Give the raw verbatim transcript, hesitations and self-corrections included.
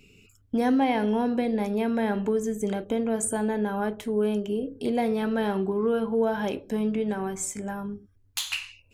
Nyama ya ng'ombe na nyama ya mbuzi zinapendwa sana na watu wengi, ila nyama ya nguruwe huwa haipendwi na Waislamu.